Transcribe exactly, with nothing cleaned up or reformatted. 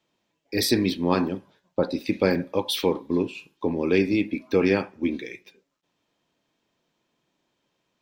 Ese mismo año participa en Oxford Blues como Lady Victoria Wingate.